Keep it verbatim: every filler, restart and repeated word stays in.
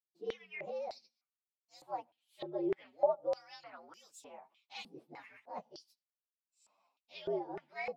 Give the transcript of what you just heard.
shaving your head. Just like somebody who can walk going around in a wheelchair. That's not right. Anyway, I'm glad